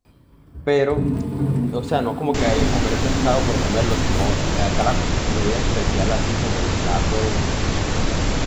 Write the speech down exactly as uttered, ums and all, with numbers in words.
Pero, o sea, no como que hay comer pescado por comerlo, sino eh, acá la comida especial así como el plato.